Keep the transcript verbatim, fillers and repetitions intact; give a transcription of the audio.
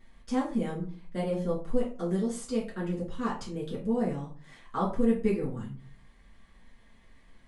Tell him that if he'll put a little stick under the pot to make it boil, I'll put a bigger one.